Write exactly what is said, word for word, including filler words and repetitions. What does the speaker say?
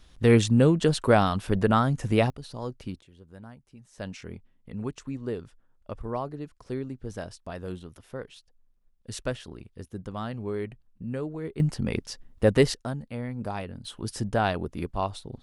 There is no just ground for denying to the apostolic teachers of the nineteenth century in which we live a prerogative clearly possessed by those of the first, especially as the divine word nowhere intimates that this unerring guidance was to die with the apostles.